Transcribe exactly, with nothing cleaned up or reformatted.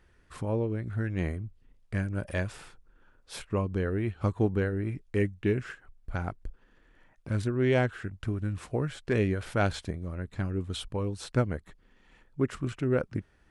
following her name, Anna F., Strawberry, Huckleberry, Egg Dish, Pap, as a reaction to an enforced day of fasting on account of a spoiled stomach, which was directly